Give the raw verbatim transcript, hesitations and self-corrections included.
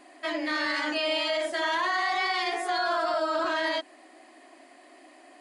के